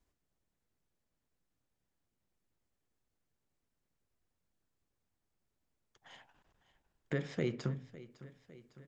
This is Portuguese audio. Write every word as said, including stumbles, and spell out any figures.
Perfeito.